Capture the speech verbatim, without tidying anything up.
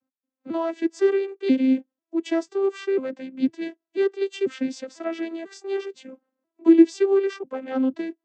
Но офицеры империи, участвовавшие в этой битве и отличившиеся в сражениях с нежитью, были всего лишь упомянуты